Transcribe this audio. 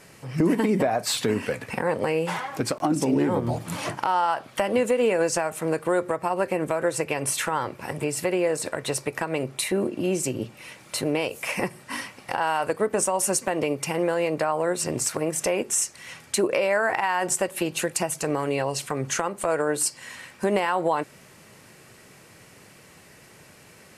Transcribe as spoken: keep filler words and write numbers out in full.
Who would be that stupid? Apparently. That's unbelievable. Uh, that new video is out from the group Republican Voters Against Trump, and these videos are just becoming too easy to make. uh, the group is also spending ten million dollars in swing states to air ads that feature testimonials from Trump voters who now want